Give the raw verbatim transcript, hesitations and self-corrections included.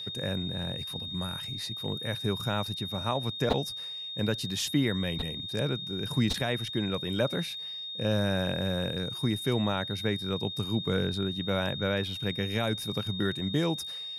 En uh, ik vond het magisch. Ik vond het echt heel gaaf dat je een verhaal vertelt en dat je de sfeer meeneemt. Hè. De, de goede schrijvers kunnen dat in letters. Uh, uh, goede filmmakers weten dat op te roepen, zodat je bij, bij wijze van spreken ruikt wat er gebeurt in beeld.